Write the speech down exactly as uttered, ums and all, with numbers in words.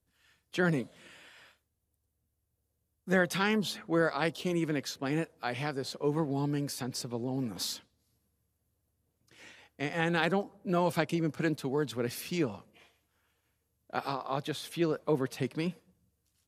Journey. There are times where I can't even explain it. I have this overwhelming sense of aloneness. And I don't know if I can even put into words what I feel. I'll just feel it overtake me.